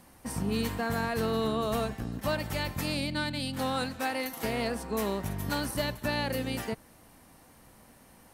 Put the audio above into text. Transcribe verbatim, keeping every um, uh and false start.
Necesita valor, porque aquí no hay ningún parentesco, no se permite.